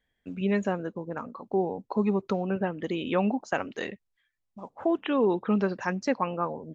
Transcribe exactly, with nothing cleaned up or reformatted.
미는 사람들 거기는 안 가고 거기 보통 오는 사람들이 영국 사람들, 막 호주 그런 데서 단체 관광